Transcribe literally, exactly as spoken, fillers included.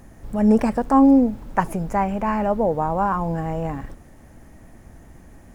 วันนี้แกก็ต้องตัดสินใจให้ได้แล้วบอกว่าว่าเอาไงอ่ะ